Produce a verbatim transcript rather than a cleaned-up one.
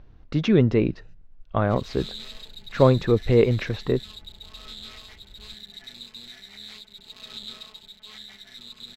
"Did you indeed?" I answered, trying to appear interested.